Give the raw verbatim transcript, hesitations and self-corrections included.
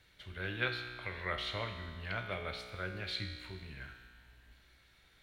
Les orelles el ressò llunyà de l'estranya simfonia.